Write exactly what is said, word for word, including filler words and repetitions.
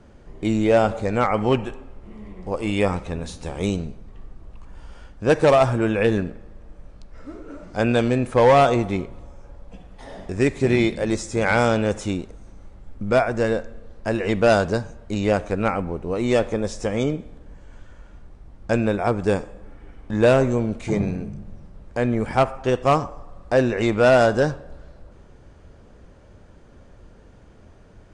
إياك نعبد وإياك نستعين. ذكر أهل العلم أن من فوائد ذكر الاستعانة بعد العبادة إياك نعبد وإياك نستعين أن العبد لا يمكن أن يحقق العبادة